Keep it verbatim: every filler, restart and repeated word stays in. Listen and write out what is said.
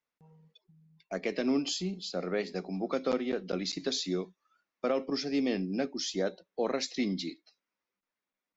Aquest anunci serveix de convocatòria de licitació per al procediment negociat o restringit.